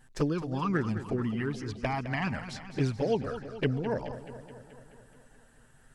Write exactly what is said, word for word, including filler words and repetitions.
To live longer than forty years is bad manners, is vulgar, immoral.